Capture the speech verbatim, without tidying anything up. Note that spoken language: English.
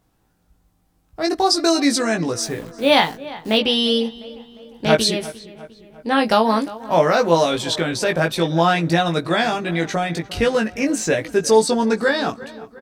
I mean, the possibilities are endless here. Yeah, maybe... Maybe you... if... No, go on. Alright, well, I was just going to say, perhaps you're lying down on the ground and you're trying to kill an insect that's also on the ground.